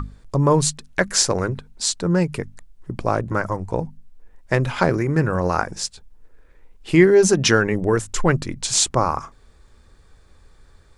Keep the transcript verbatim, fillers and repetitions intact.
"A most excellent stomachic," replied my uncle, "and highly mineralized. Here is a journey worth twenty to Spa."